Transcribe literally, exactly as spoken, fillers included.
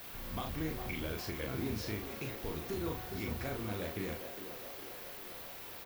Maple, Pilarse canadiense, es portero y encarna la creatividad.